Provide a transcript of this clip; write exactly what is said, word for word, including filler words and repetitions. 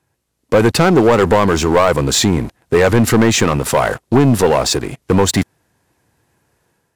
By the time the water bombers arrive on the scene, they have information on the fire, wind velocity, the most